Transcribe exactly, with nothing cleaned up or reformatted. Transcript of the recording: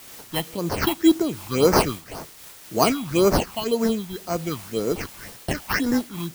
They're consecutive verses, one verse following the other verse, actually